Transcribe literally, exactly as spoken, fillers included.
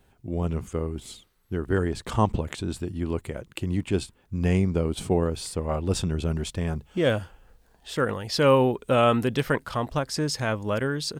one of those. There are various complexes that you look at. Can you just name those for us so our listeners understand? Yeah, certainly. So um, the different complexes have letters